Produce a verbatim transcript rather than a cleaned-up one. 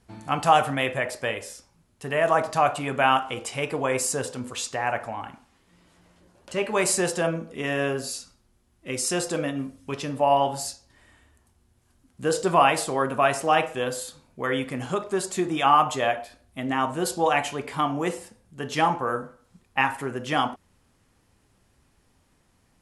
I'm Todd from Apex Base. Today I'd like to talk to you about a takeaway system for static line. Takeaway system is a system in which involves this device or a device like this where you can hook this to the object, and now this will actually come with the jumper after the jump.